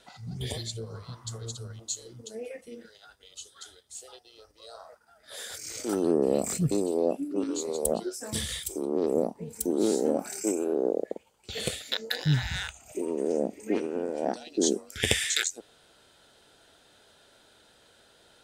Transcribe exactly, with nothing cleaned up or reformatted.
Toy Story and Toy Story two take computer animation to infinity and beyond. Dinosaur.